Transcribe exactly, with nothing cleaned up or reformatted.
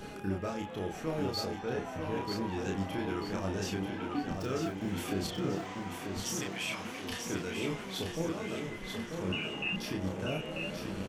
Le baryton Florian Sampey, bien connu des habitués de l'Opéra National de l'Opéra où il fait souvent, où il fait souvent, son programme, son programme, chez l'I T A,